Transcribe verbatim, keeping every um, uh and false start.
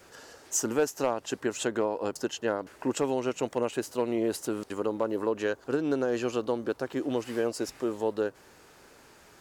Sylwestra czy pierwszego stycznia. Kluczową rzeczą po naszej stronie jest wyrąbanie w lodzie rynny na jeziorze Dąbie, takiej umożliwiającej spływ wody